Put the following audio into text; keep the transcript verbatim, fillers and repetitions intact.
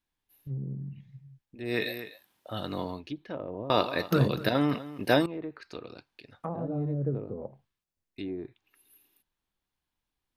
うん。で、あの、ギターは、えっはい。と、ダン、ダンエレクトロだっけな。ああ、ダンエダンエレクトロっレクトロ。ていう